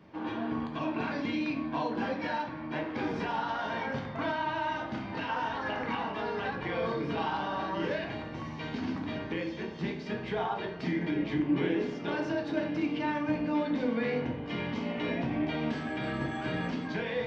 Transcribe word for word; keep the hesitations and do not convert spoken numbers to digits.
Obliging older at the side. The marmalade goes on, yeah. If it takes a travel to the jewelry store, that's a twenty carat golden ring. Take